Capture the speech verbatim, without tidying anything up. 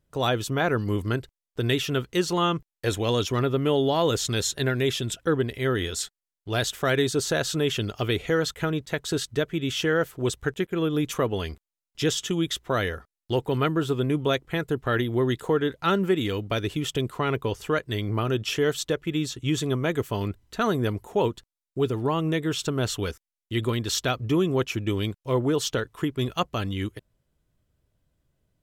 Lives Matter movement, the Nation of Islam, as well as run-of-the-mill lawlessness in our nation's urban areas. Last Friday's assassination of a Harris County, Texas deputy sheriff was particularly troubling. Just two weeks prior, local members of the new Black Panther Party were recorded on video by the Houston Chronicle threatening mounted sheriff's deputies using a megaphone, telling them, quote, "We're the wrong niggers to mess with. You're going to stop doing what you're doing, or we'll start creeping up on you."